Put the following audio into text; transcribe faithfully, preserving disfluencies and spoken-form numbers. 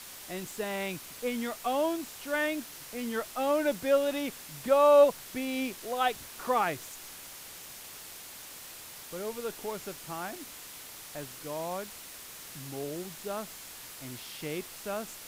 and saying, in your own strength, in your own ability, go be like Christ. But over the course of time, as God molds us and shapes us